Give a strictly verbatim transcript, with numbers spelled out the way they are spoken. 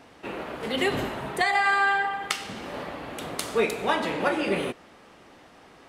Ta-da! Wait, Wenjin, what are you gonna eat?